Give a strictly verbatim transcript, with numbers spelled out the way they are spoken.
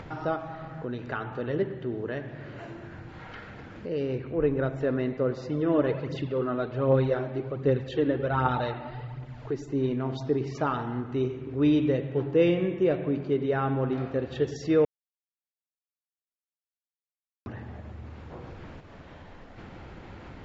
con il canto e le letture, e un ringraziamento al Signore che ci dona la gioia di poter celebrare questi nostri santi, guide potenti a cui chiediamo l'intercessione.